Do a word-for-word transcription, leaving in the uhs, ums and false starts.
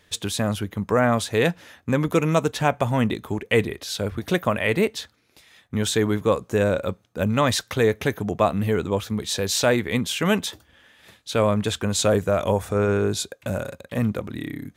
List of sounds we can browse here. And then we've got another tab behind it called Edit. So if we click on Edit, and you'll see we've got the, a, a nice clear clickable button here at the bottom which says Save Instrument. So I'm just going to save that off as uh, N W